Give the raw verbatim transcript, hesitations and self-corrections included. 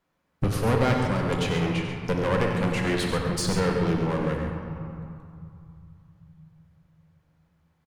Before that climate change, the Nordic countries were considerably warmer.